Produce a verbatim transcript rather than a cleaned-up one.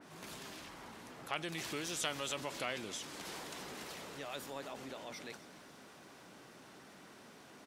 Kann dem nicht böse sein, weil es einfach geil ist. Ja, es war halt auch wieder Arschleck.